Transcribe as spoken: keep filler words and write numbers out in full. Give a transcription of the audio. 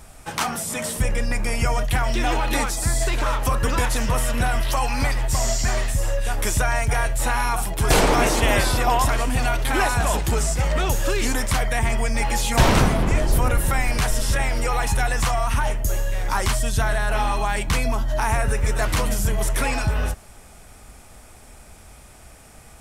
I'm a six-figure nigga, yo, I count no digits. Fuck a bitch and bust a nut in four minutes. Cause I ain't got time for pussy. My shit, shit, I'm type, I'm hitting all kinds of pussy. You the type that hang with niggas you don't like. For the fame, that's a shame, your lifestyle is all hype. I used to drive that all white Beamer. I had to get that pussy, it was cleaner.